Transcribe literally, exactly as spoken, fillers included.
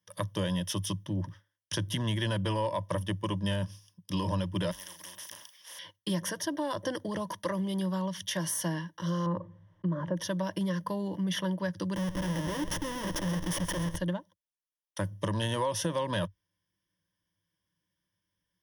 A to je něco, co tu předtím nikdy nebylo a pravděpodobně dlouho nebude. Jak se třeba ten úrok proměňoval v čase? A máte třeba i nějakou myšlenku, jak to bude v roce dva tisíce dvacet dva? Tak proměňoval se velmi.